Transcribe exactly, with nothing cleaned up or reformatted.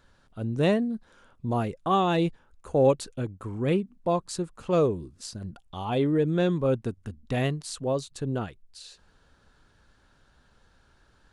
And then my eye caught a great box of clothes, and I remembered that the dance was tonight.